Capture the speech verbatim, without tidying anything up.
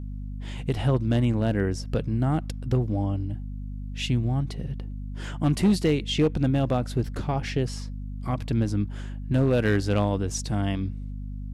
It held many letters, but not the one she wanted. On Tuesday, she opened the mailbox with cautious optimism. No letters at all this time.